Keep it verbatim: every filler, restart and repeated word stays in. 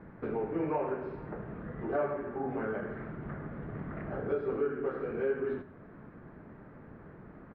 Of new knowledge to help improve my life. And that's a very question every